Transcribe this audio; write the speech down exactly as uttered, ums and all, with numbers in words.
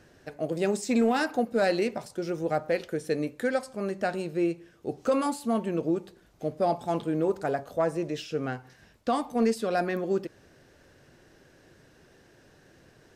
On revient aussi loin qu'on peut aller, parce que je vous rappelle que ce n'est que lorsqu'on est arrivé au commencement d'une route qu'on peut en prendre une autre à la croisée des chemins. Tant qu'on est sur la même route,